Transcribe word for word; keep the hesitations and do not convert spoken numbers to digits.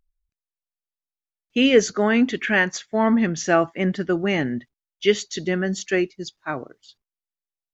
He is going to transform himself into the wind, just to demonstrate his powers.